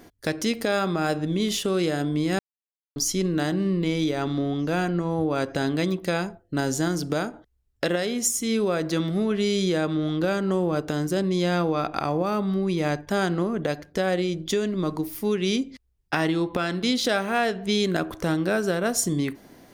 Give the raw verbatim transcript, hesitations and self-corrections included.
Katika maadhimisho ya miaka hamsini na nne ya muungano wa Tanganyika na Zanzibar, Rais wa Jamhuri ya Muungano wa Tanzania wa awamu ya tano Daktari John Magufuli aliupandisha hadhi na kutangaza rasmi